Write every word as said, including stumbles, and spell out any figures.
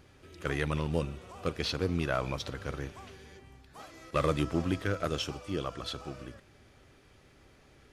Creiem en el món perquè sabem mirar el nostre carrer. La ràdio pública ha de sortir a la plaça pública.